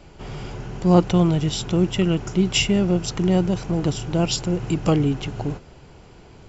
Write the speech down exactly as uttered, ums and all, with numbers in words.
Платон, Аристотель. Отличия во взглядах на государство и политику.